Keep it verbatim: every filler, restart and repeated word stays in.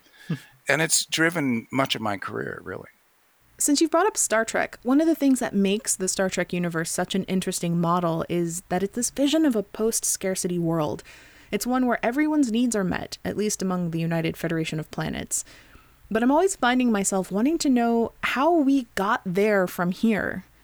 And it's driven much of my career, really. Since you've brought up Star Trek, one of the things that makes the Star Trek universe such an interesting model is that it's this vision of a post-scarcity world. It's one where everyone's needs are met, at least among the United Federation of Planets. But I'm always finding myself wanting to know how we got there from here.